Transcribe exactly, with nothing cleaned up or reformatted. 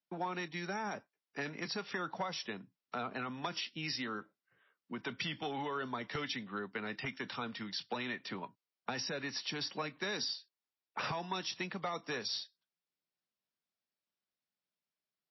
want to do that? And it's a fair question. Uh, and I'm much easier with the people who are in my coaching group, and I take the time to explain it to them. I said, it's just like this. How much, think about this.